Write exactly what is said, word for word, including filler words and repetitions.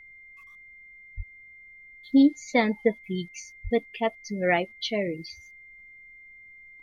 He sent the figs, but kept the ripe cherries.